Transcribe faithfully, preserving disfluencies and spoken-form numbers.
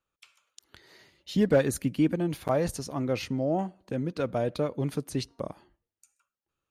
Hierbei ist gegebenenfalls das Engagement der Mitarbeiter unverzichtbar.